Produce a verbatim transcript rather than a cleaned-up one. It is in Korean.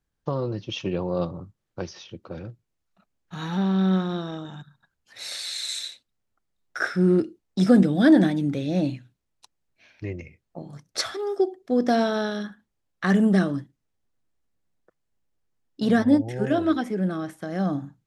추천해 주실 영화가 있으실까요? 아, 그, 이건 영화는 아닌데, 네네. 어, 천국보다 아름다운 이라는 오, 드라마가 새로 나왔어요.